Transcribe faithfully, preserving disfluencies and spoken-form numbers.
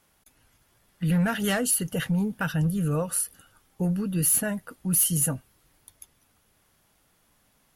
Le mariage se termine par un divorce au bout de cinq ou six ans.